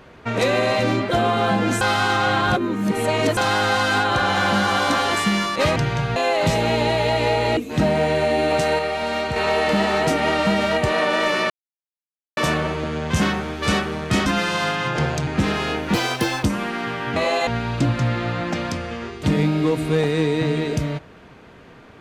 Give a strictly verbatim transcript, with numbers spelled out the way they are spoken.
Entonces tengo fe.